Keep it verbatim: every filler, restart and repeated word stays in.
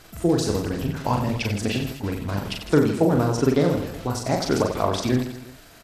Four-cylinder engine, automatic transmission, great mileage, thirty-four miles to the gallon, plus extras like power steering.